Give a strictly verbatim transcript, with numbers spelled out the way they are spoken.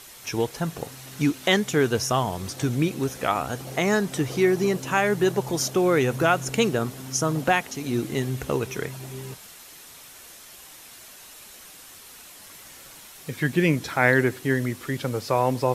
temple. You enter the Psalms to meet with God and to hear the entire biblical story of God's kingdom sung back to you in poetry. If you're getting tired of hearing me preach on the Psalms all